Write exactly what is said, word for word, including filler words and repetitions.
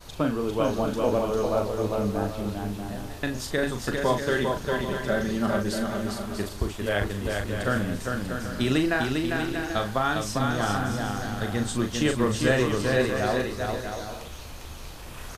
It's playing really well. One well level, level, eleven, nineteen, nineteen. And scheduled for twelve thirty, thirty time. You know how this gets pushed back and back in tournament. Elena Avancinian against Lucia Rossetti.